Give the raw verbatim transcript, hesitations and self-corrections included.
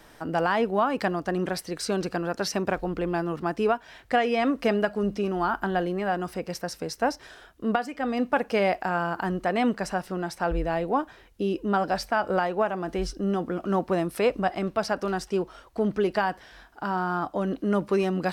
de l'aigua i que no tenim restriccions i que nosaltres sempre complim la normativa, creiem que hem de continuar en la línia de no fer aquestes festes, bàsicament perquè eh, entenem que s'ha de fer un estalvi d'aigua i malgastar l'aigua ara mateix no, no ho podem fer. Hem passat un estiu complicat eh, on no podíem gastar